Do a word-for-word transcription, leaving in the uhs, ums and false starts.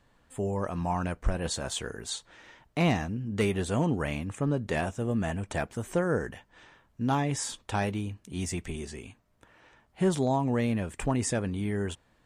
for Amarna predecessors, and date his own reign from the death of Amenhotep the third. Nice, tidy, easy peasy. His long reign of twenty-seven years